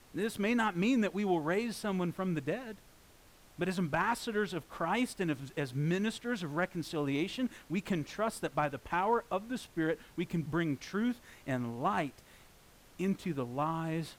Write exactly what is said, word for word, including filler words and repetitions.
This may not mean that we will raise someone from the dead, but as ambassadors of Christ and as ministers of reconciliation, we can trust that by the power of the Spirit, we can bring truth and light into the lies